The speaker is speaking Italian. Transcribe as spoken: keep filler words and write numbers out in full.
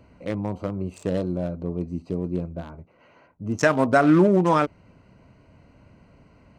e Mont Saint-Michel dove dicevo di andare. Diciamo dall'uno al